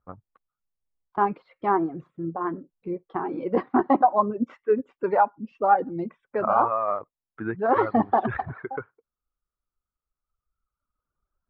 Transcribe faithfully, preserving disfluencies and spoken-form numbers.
Sen küçükken yemişsin. Ben büyükken yedim. Onu çıtır çıtır yapmışlardı Meksika'da. Aa, bir de güzelmiş.